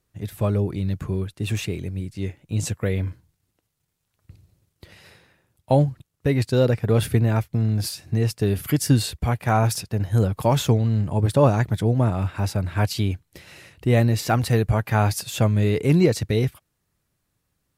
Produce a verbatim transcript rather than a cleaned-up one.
et follow inde på det sociale medie Instagram. Og begge steder, der kan du også finde aftenens næste fritidspodcast. Den hedder Gråzonen og består af Ahmed Omar og Hassan Haji. Det er en samtale-podcast, som endelig er tilbage